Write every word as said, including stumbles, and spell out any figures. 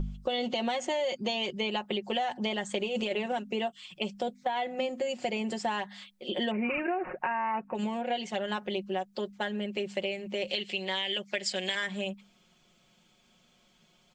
con el tema ese de, de, de la película, de la serie de Diario de Vampiro, es totalmente diferente. O sea, los libros a cómo realizaron la película, totalmente diferente. El final, los personajes.